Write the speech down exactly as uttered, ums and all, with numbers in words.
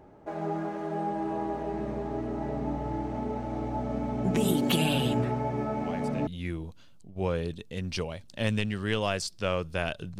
The game that you would enjoy. And then you realize, though, that